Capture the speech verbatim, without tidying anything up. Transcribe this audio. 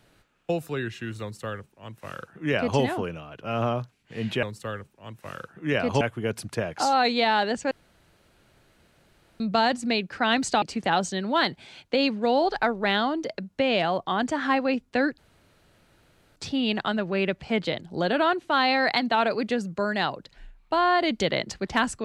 Hopefully your shoes don't start on fire. Yeah, hopefully know. not. Uh-huh. And Jack don't start on fire. Yeah, Jack, we got some text. Oh, yeah. This was Buds made Crime Stop two thousand one. They rolled around Bale onto Highway thirteen on the way to Pigeon, lit it on fire, and thought it would just burn out. But it didn't. Wetaskiwin